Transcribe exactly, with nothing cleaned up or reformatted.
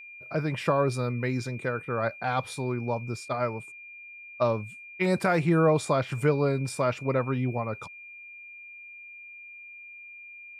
I think Char is an amazing character. I absolutely love this style of of anti-hero slash villain slash whatever you want to call